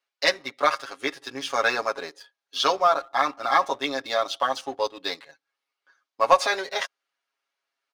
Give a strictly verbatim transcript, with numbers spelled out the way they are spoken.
En die prachtige witte tenues van Real Madrid. Zomaar aan een aantal dingen die aan het Spaans voetbal doen denken. Maar wat zijn nu echt